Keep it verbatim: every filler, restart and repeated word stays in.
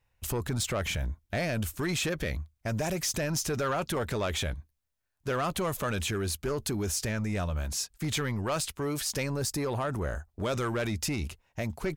full construction, and free shipping. And that extends to their outdoor collection. Their outdoor furniture is built to withstand the elements, featuring rust-proof stainless steel hardware, weather-ready teak, and quick